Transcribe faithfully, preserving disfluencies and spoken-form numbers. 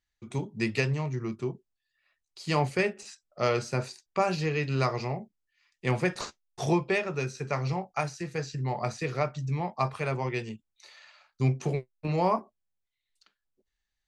loto, des gagnants du loto, qui en fait euh, savent pas gérer de l'argent et en fait reperdent cet argent assez facilement, assez rapidement après l'avoir gagné. Donc pour moi,